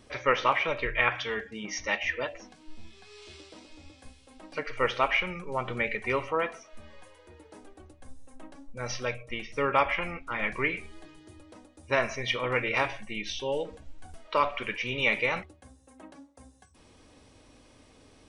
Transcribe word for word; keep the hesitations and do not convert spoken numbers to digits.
the first option that you're after the statuette. Select the first option, we want to make a deal for it. Then select the third option, I agree. Then, since you already have the soul, talk to the genie again.